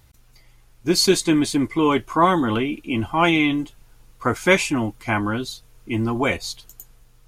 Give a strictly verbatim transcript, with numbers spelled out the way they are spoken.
This system is employed primarily in high-end professional cameras in the West.